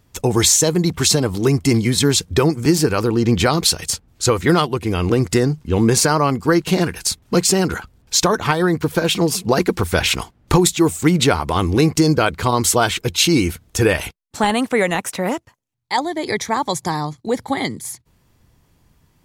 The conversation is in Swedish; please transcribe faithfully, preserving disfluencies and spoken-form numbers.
Over seventy percent of LinkedIn users don't visit other leading job sites. So if you're not looking on LinkedIn, you'll miss out on great candidates like Sandra. Start hiring professionals like a professional. Post your free job on linkedin dot com slash achieve today. Planning for your next trip? Elevate your travel style with Quince.